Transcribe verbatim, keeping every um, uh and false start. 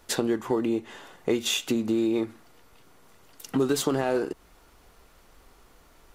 one forty H D D, but this one has